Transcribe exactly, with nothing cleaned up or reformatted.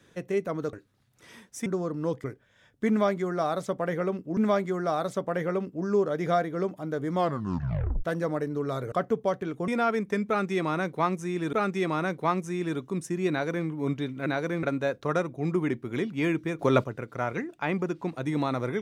தமது சீண்டு வரும் நோக்கில் பின்வாங்கியுள்ள அரச படைகளும் உள்வாங்கியுள்ள அரச படைகளும் உள்ளூர் அதிகாரிகளும் அந்த விமானம் தஞ்சமடைந்துள்ளார்கள். கட்டுப்பாட்டில் சீனாவின் தென் பிராந்தியமான குவாங்ஸியில் பிராந்தியமான குவாங்ஸியில் இருக்கும் சிறிய நகரின் ஒன்றில் நகரில் நடந்த தொடர் குண்டுவெடிப்புகளில் ஏழு பேர் கொல்லப்பட்டிருக்கிறார்கள். ஐம்பதுக்கும் அதிகமானவர்கள்